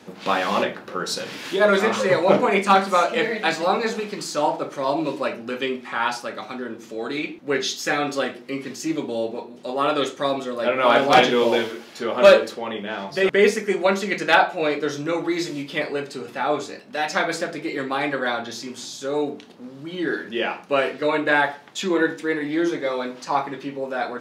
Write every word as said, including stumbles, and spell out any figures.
bionic person. Yeah, it was interesting. At one point he talked about if, as long as we can solve the problem of like living past like one hundred forty, which sounds like inconceivable, but a lot of those problems are like I don't know, I plan to live to one hundred twenty but now. So. They basically, once you get to that point, there's no reason you can't live to a thousand. That type of stuff to get your mind around just seems so weird. Yeah. But going back two hundred, three hundred years ago and talking to people that were